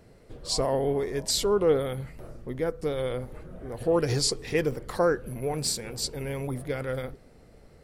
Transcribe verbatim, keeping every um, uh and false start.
So it's sort of, we got the, the horse ahead of the cart in one sense, and then we've got to